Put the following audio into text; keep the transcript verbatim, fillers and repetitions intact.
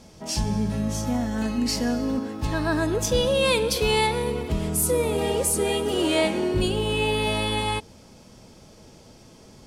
痴相守长缱绻，岁岁年年。